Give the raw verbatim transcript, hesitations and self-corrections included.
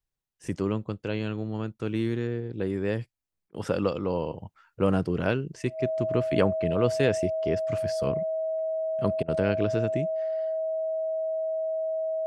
Si tú lo encontrás en algún momento libre, la idea es, o sea, lo, lo, lo natural, si es que es tu profe, y aunque no lo sea, si es que es profesor, aunque no te haga clases a ti,